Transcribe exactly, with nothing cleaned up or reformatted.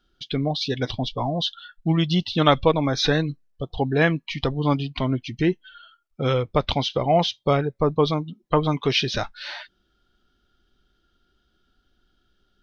justement s'il y a de la transparence. Vous lui dites il n'y en a pas dans ma scène, pas de problème, tu as besoin de t'en occuper, euh, pas de transparence, pas, pas, besoin, pas besoin de cocher ça.